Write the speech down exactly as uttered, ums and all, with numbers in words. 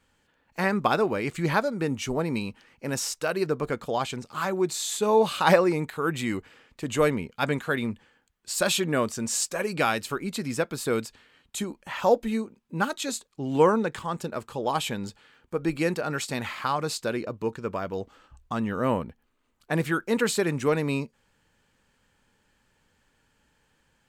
And by the way, if you haven't been joining me in a study of the book of Colossians, I would so highly encourage you to join me. I've been creating session notes and study guides for each of these episodes to help you not just learn the content of Colossians, but begin to understand how to study a book of the Bible on your own. And if you're interested in joining me